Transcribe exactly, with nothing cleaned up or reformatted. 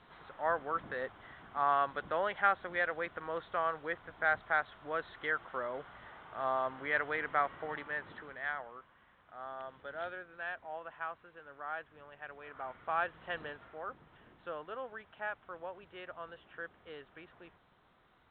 are worth it. Um, but the only house that we had to wait the most on with the Fast Pass was Scarecrow. Um, we had to wait about forty minutes to an hour. Um, but other than that, all the houses and the rides we only had to wait about five to ten minutes for. So a little recap for what we did on this trip is basically